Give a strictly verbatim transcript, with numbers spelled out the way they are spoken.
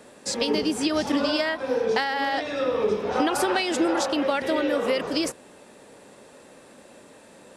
Ainda dizia outro dia, uh, não são bem os números que importam, a meu ver, podia